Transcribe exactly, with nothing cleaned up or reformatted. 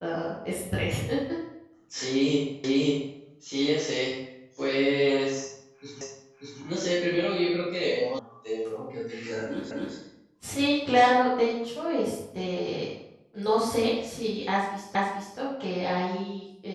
ah, estrés. sí, ya sé. Pues, no sé, primero yo creo que deberíamos de ¿no? ¿Qué hotel quedarnos? Sí, claro. De hecho, este, no sé si has visto que hay,